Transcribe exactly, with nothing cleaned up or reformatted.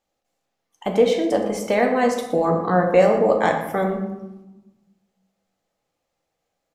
Editions of the sterilized form are available at from